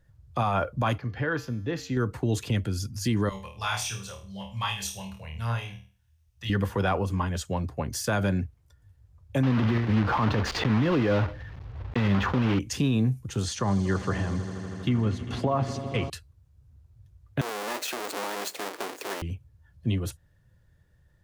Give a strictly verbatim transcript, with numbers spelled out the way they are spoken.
Uh, by comparison, this year Pools Camp is zero. Last year was at one, minus one point nine. The year before that was minus one point seven. And then to give you context, Tim Melia in twenty eighteen, which was a strong year for him, he was plus eight. And the next year was minus three point three. And he was